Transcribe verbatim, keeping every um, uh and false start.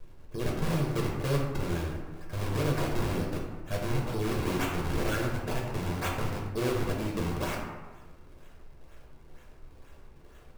Por causa do corpo, né? Carregando a cabeça, fazendo coisas, mais técnicas, eu da vida.